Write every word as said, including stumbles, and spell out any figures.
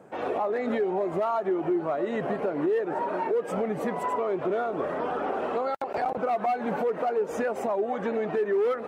Além de Rosário do Ivaí, Pitangueiras, outros municípios que estão entrando. Então é, é um trabalho de fortalecer a saúde no interior